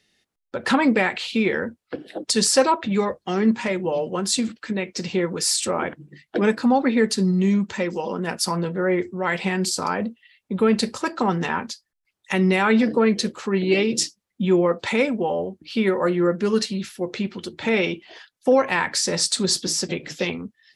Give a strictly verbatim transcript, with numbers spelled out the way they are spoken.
But coming back here, to set up your own paywall, once you've connected here with Stripe, you want to come over here to New Paywall, and that's on the very right-hand side. You're going to click on that, and now you're going to create your paywall here, or your ability for people to pay for access to a specific thing.